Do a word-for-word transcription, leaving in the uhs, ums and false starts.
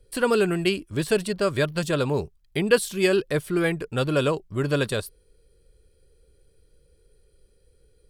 పరిశ్రమల నుండి విసర్జిత వ్యర్థజలము industrial effluent నదులలో విడుదల చేస్తారు.